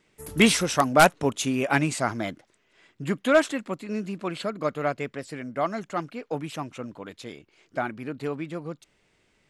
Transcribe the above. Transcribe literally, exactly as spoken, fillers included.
বিশ্ব সংবাদ পড়ছি আনিস আহমেদ। যুক্তরাষ্ট্রের প্রতিনিধি পরিষদ গতরাতে প্রেসিডেন্ট ডোনাল্ড ট্রাম্পকে অভিশংসন করেছে। তার বিরুদ্ধে অভিযোগ হচ্ছে